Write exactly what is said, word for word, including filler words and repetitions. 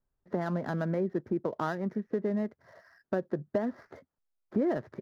family. I'm amazed that people are interested in it. But the best gift